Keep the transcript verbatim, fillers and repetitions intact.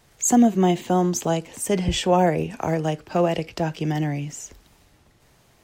Some of my films, like Sid Hishwari, are like poetic documentaries.